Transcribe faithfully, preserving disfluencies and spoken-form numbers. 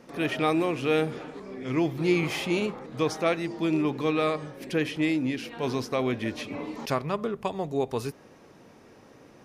Podkreślano, że równiejsi dostali płyn Lugola wcześniej niż pozostałe dzieci. Czarnobyl pomógł opozycji.